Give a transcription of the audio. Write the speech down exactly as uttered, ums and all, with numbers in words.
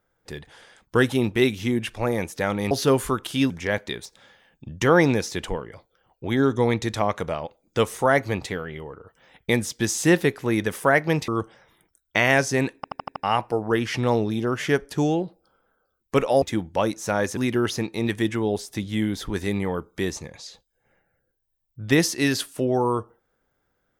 breaking big, huge plans down in also for key objectives. During this tutorial, we're going to talk about the fragmentary order, and specifically the fragmentary as an operational leadership tool, but also to bite-sized leaders and individuals to use within your business. This is for